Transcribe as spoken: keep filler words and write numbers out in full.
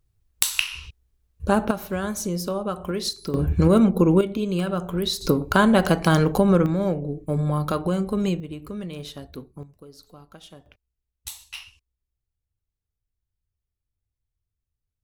Papa Francis ow'abakristo niwe mukuru w'ediini y'abakristo kandi akatandika omurimo ogu omu mwaka gw'enkumi ibiri ikumi n'eshatu omu kwezi kwa kashatu.